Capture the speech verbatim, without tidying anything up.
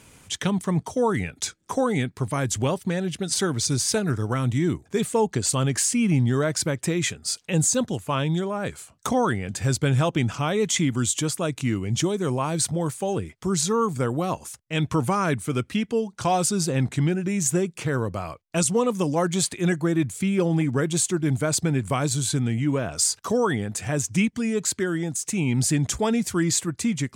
come from Corient. Corient provides wealth management services centered around you. They focus on exceeding your expectations and simplifying your life. Corient has been helping high achievers just like you enjoy their lives more fully, preserve their wealth, and provide for the people, causes, and communities they care about. As one of the largest integrated fee-only registered investment advisors in the U S, Corient has deeply experienced teams in twenty-three strategic